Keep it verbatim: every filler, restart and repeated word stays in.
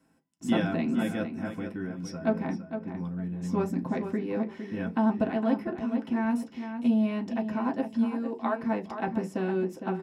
some yeah, things. I got halfway through and decided okay, I okay. didn't want to read it anymore. This wasn't quite for you. Yeah. Um, but I like her podcast, and I caught a few archived episodes of